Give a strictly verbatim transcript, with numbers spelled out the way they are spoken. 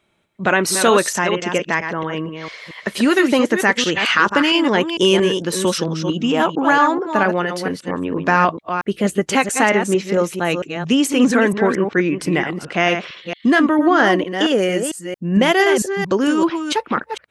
but I'm so excited to get that going. A few other things that's actually happening, like in the social media realm, that I wanted to inform you about, because the tech side of me feels like these things are important for you to know, okay? Number one is Meta's blue checkmark.